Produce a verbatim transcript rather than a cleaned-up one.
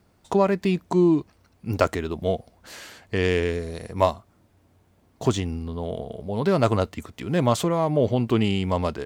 食われていくんだけれども、えー、まあ個人のものではなくなっていくっていうね、まあそれはもう本当に今まで